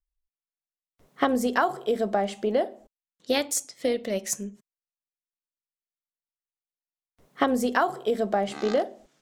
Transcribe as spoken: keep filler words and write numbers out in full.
Haben Sie auch Ihre Beispiele? Jetzt Filplexen. Haben Sie auch Ihre Beispiele?